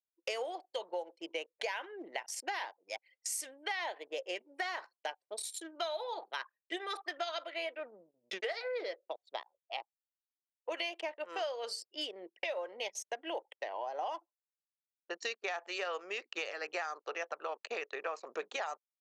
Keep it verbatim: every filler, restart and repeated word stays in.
är återgång till det gamla Sverige. Sverige är värt att försvara. Du måste vara beredd att dö för Sverige. Och det kanske mm. för oss in på nästa block då, eller? Det tycker jag att det gör mycket elegant, och detta block heter idag som program,